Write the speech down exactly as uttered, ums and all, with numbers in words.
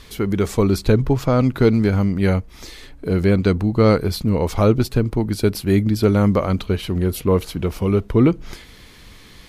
dass wir wieder volles Tempo fahren können. Wir haben ja äh, während der Buga es nur auf halbes Tempo gesetzt, wegen dieser Lärmbeeinträchtigung. Jetzt läuft es wieder volle Pulle.